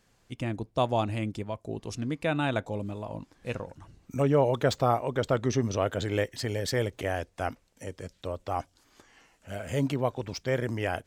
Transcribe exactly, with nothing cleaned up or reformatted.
ikään kuin tavan henkivakuutus, niin mikä näillä kolmella on erona? No joo, oikeastaan, oikeastaan kysymys on aika sille, silleen selkeä, että et, et, tuota, henkivakuutustermiä